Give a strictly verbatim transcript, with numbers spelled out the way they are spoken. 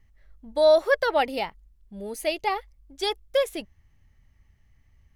ବହୁତ ବଢ଼ିଆ! ମୁଁ ସେଇଟା ଯେତେ ଶୀଘ୍ର